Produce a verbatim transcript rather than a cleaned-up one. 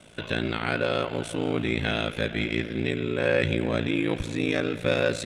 على أصولها فبإذن الله وليخزي الفاسقين.